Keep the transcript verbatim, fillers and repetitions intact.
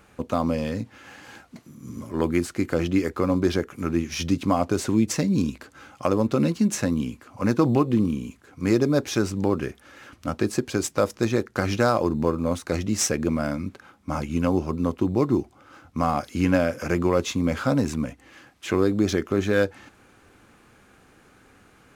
hodnotami. Logicky každý ekonom by řekl, no vždyť máte svůj ceník, ale on to není ceník, on je to bodník. My jedeme přes body. A teď si představte, že každá odbornost, každý segment má jinou hodnotu bodu, má jiné regulační mechanismy. Člověk by řekl, že